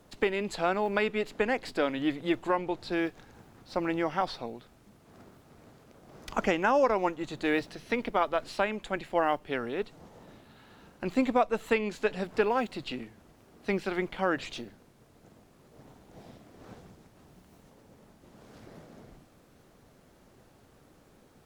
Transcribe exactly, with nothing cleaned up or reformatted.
It's been internal, maybe it's been external. You've, you've grumbled to someone in your household. Okay, now what I want you to do is to think about that same twenty-four hour period and think about the things that have delighted you, things that have encouraged you.